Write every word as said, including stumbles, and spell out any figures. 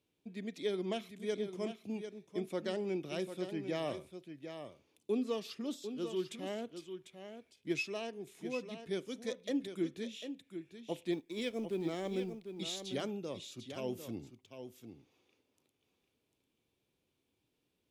die mit ihr gemacht werden konnten im vergangenen Dreivierteljahr. Unser Schlussresultat, wir schlagen vor, die Perücke endgültig auf den ehrenden Namen Ichtjander zu taufen.